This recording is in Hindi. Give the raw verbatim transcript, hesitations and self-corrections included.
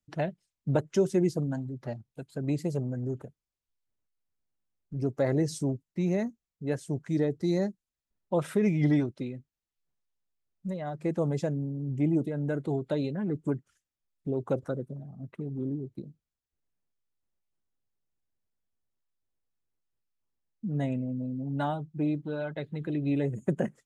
है, बच्चों से भी संबंधित है, सब सभी से संबंधित है, जो पहले सूखती है या सूखी रहती है और फिर गीली होती है। नहीं, आंखें तो हमेशा गीली होती है, अंदर तो होता ही है ना, लिक्विड फ्लो करता रहता है, आंखें गीली होती है। नहीं नहीं नहीं नहीं, नाक भी टेक्निकली गीला ही रहता है।